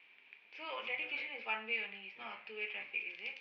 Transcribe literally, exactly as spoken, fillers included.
So dedication is one way only, it's not a two way traffic is it